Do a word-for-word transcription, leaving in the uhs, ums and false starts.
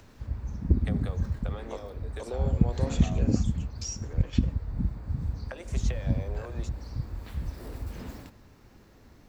كام كوكب؟ تمانية ولا تسعة؟ والله الموضوع مش لازم بس ماشي. خليك في الشارع يعني، قول لي